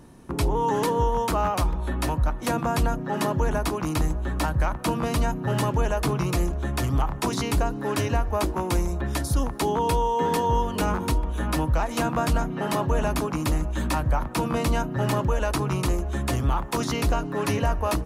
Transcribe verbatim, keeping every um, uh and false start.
Oh baba moka yambana umabwela kuline akakumenya umabwela kuline imakushika kulila kwako we supona moka yambana umabwela kuline akakumenya umabwela kuline imakushika kulila kwako